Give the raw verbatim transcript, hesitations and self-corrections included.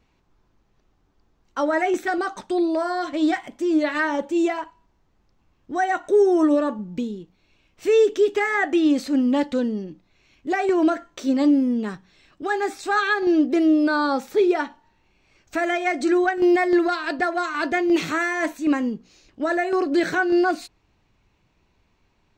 أوليس مقت الله يأتي عاتيا ويقول ربي في كتابي سنة ليمكنن ونسفعا بالناصية فليجلون الوعد وعدا حاسما وليرضخن